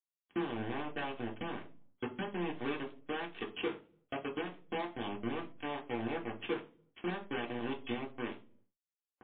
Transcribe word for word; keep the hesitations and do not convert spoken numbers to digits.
In one thousand ten, the company's latest flagship chip, up against Qualcomm's most powerful mobile chip, Snapdragon eight Gen three.